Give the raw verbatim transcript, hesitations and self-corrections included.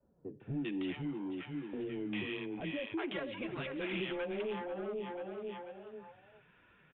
I guess he's like the